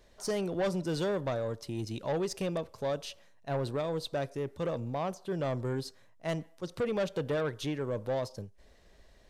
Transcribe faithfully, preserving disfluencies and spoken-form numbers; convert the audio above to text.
saying it wasn't deserved by Ortiz. He always came up clutch and was well respected, put up monster numbers, and was pretty much the Derek Jeter of Boston.